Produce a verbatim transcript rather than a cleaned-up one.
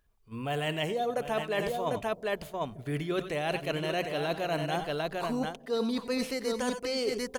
मला नाही आवडत हा प्लॅटफॉर्म हा प्लॅटफॉर्म व्हिडिओ तयार करणाऱ्या कलाकारांना कलाकारांना कमी पैसे देतात ते